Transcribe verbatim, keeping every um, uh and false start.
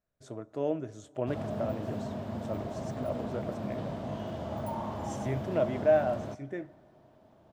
sobre todo donde se supone que estaban ellos, o sea, los esclavos de raza negra. Se siente una vibra, se siente